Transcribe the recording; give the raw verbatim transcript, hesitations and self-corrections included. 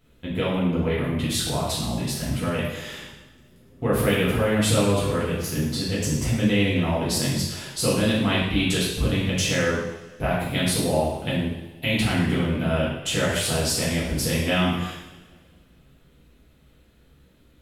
and go into the weight room, do squats and all these things, right? We're afraid of hurting ourselves, or it's, it's intimidating and all these things. So then it might be just putting a chair back against the wall, and anytime you're doing a chair exercise, standing up and sitting down,